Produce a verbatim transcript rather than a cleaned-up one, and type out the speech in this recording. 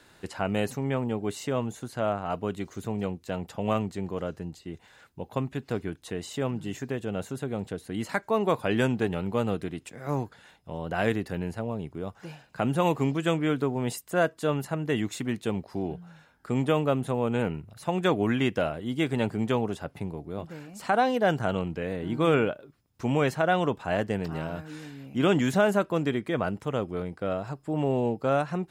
자매 숙명여고 시험 수사, 아버지 구속영장, 정황 증거라든지 뭐 컴퓨터 교체, 시험지, 휴대전화, 수서경찰서 이 사건과 관련된 연관어들이 쭉 어, 나열이 되는 상황이고요. 네. 감성어 긍부정 비율도 보면 십사 점 삼 대 육십일 점 구. 음. 긍정 감성어는 성적 올리다. 이게 그냥 긍정으로 잡힌 거고요. 네. 사랑이란 단어인데 이걸 부모의 사랑으로 봐야 되느냐. 아, 예, 예. 이런 유사한 사건들이 꽤 많더라고요. 그러니까 학부모가 한,